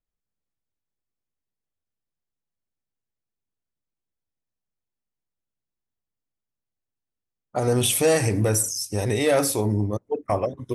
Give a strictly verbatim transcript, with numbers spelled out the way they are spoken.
انا مش فاهم بس يعني ايه اسهم مربوطة على الارض؟